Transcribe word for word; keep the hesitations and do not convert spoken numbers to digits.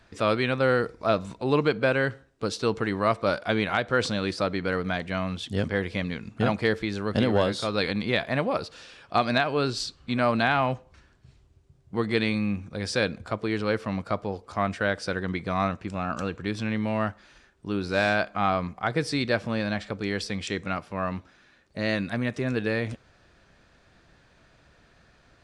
I thought it'd be another uh, a little bit better, but still pretty rough. But I mean, I personally at least thought it'd be better with Mac Jones yep. compared to Cam Newton. Yep. I don't care if he's a rookie. And it was. Like, and yeah, and it was. Um, and that was, you know, now we're getting, like I said, a couple years away from a couple contracts that are going to be gone and people aren't really producing anymore. Lose that. Um, I could see definitely in the next couple of years things shaping up for him. And I mean, at the end of the day,